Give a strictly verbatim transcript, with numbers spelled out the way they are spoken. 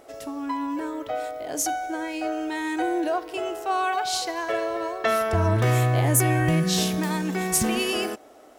Torn out, there's a blind man looking for a shadow of doubt. There's a rich man sleeping.